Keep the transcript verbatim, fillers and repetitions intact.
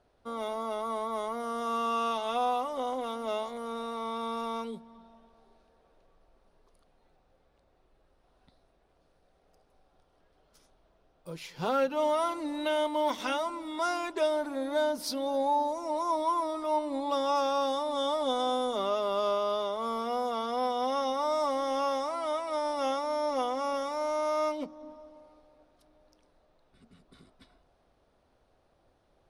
أشهد أن محمدًا رسول الله